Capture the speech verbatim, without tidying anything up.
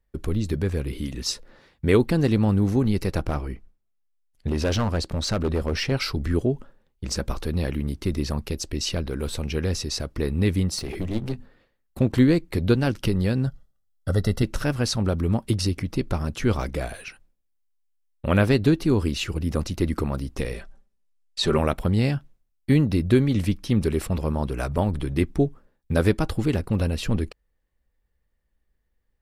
de police de Beverly Hills, mais aucun élément nouveau n'y était apparu. Les agents responsables des recherches au bureau, ils appartenaient à l'unité des enquêtes spéciales de Los Angeles et s'appelaient Nevins et Hullig, concluaient que Donald Kenyon avait été très vraisemblablement exécuté par un tueur à gages. On avait deux théories sur l'identité du commanditaire. Selon la première, une des deux mille victimes de l'effondrement de la banque de dépôt n'avait pas trouvé la condamnation de